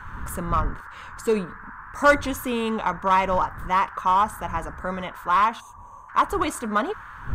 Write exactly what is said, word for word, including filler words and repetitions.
bucks a month. So purchasing a bridle at that cost that has a permanent flash, that's a waste of money.